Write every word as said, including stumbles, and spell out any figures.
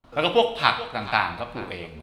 แล้วก็พวกผักต่างๆก็ปลูกเอง